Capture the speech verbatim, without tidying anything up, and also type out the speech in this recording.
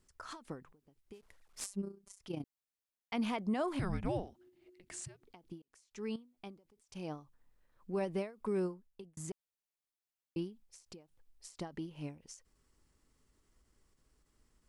covered with a thick, smooth skin, and had no hair at all, except at the extreme end of its tail, where there grew exactly three stiff, stubby hairs.